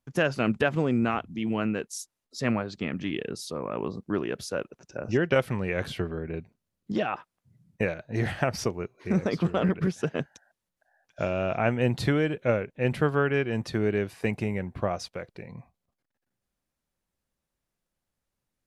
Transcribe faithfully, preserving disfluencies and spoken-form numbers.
the test. And I'm definitely not the one that's Samwise Gamgee is. So I was really upset at the test. You're definitely extroverted. Yeah. Yeah, you're absolutely like one hundred percent. Uh, I'm intuitive, uh, introverted, intuitive, thinking, and prospecting.